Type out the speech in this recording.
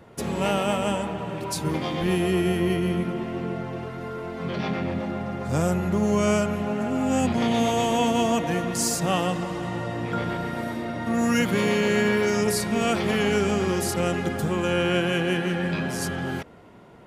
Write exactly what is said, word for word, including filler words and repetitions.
Land to me, and when the morning sun reveals her hills and plains,